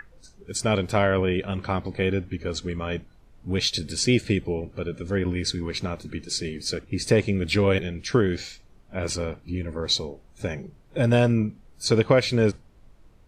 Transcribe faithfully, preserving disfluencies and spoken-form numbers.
it's not entirely uncomplicated because we might wish to deceive people, but at the very least we wish not to be deceived. So he's taking the joy in truth as a universal thing. And then, so the question is,